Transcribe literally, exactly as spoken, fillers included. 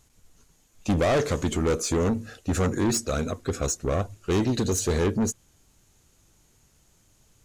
Die Wahlkapitulation, die von Östein abgefasst war, regelte das Verhältnis